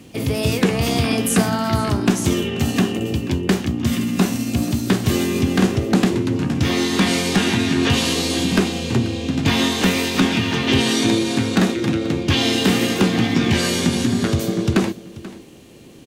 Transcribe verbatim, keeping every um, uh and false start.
Favorite songs.